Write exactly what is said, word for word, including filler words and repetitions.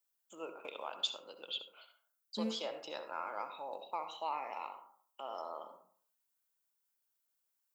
字可以完成的，就是做甜点啊，嗯、然后画画呀，呃，